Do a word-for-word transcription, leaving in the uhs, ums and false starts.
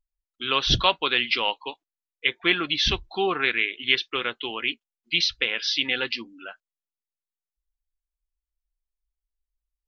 Lo scopo del gioco è quello di soccorrere gli esploratori dispersi nella giungla.